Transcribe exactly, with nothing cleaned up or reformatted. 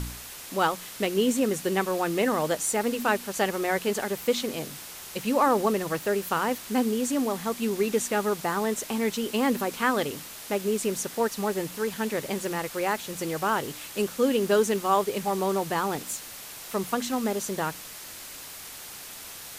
Well, magnesium is the number one mineral that seventy-five percent of Americans are deficient in. If you are a woman over thirty-five, magnesium will help you rediscover balance, energy, and vitality. Magnesium supports more than three hundred enzymatic reactions in your body, including those involved in hormonal balance. From Functional Medicine Doc.